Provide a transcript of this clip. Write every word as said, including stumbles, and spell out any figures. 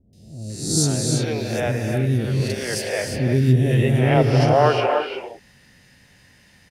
I assume that has a laser tech. You have the marginal.